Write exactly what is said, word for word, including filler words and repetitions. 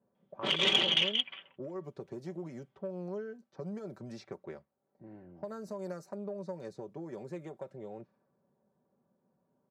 광명성은 오월부터 돼지고기 유통을 전면 금지시켰고요. 음. 허난성이나 산동성에서도 영세기업 같은 경우는